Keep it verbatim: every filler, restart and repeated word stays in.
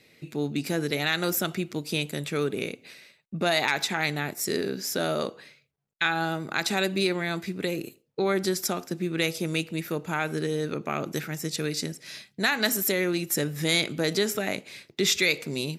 people because of that. And I know some people can't control that, but I try not to. So um, I try to be around people that, or just talk to people that can make me feel positive about different situations. Not necessarily to vent, but just like distract me.